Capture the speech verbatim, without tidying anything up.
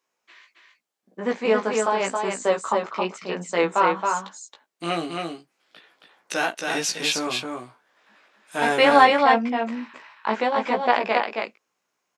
The field, the field of science, science is so complicated, complicated and so vast. vast. Mm-hmm. That, that is, is for sure. sure. Um, I feel like um, I feel like I better get get